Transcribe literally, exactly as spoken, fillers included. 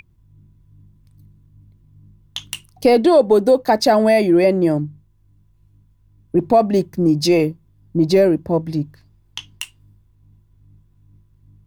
Kedu obodo kacha nwee uranium? Republic Niger, Niger Republic.